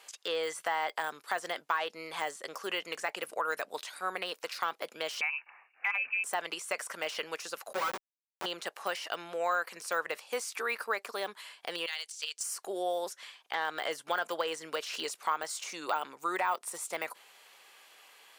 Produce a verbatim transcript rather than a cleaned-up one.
is that um, President Biden has included an executive order that will terminate the Trump admission seventy-six Commission, which is, of course, aimed to push a more conservative history curriculum in the United States schools um, as one of the ways in which he has promised to um, root out systemic